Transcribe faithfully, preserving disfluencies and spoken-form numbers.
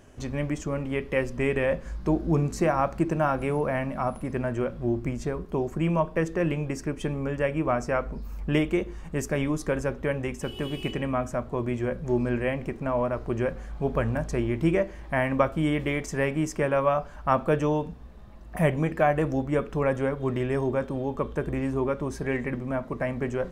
जितने भी स्टूडेंट ये टेस्ट दे रहे हैं तो उनसे आप कितना आगे हो एंड आप कितना जो है वो पीछे हो। तो फ्री मॉक टेस्ट है, लिंक डिस्क्रिप्शन में मिल जाएगी, वहाँ से आप लेके इसका यूज़ कर सकते हो एंड देख सकते हो कि कितने मार्क्स आपको अभी जो है वो मिल रहे हैं एंड कितना और आपको जो है वो पढ़ना चाहिए, ठीक है। एंड बाकी ये डेट्स रहेगी। इसके अलावा आपका जो एडमिट कार्ड है वो भी अब थोड़ा जो है वो डिले होगा, तो वो कब तक रिलीज़ होगा तो उससे रिलेटेड भी मैं आपको टाइम पे जो है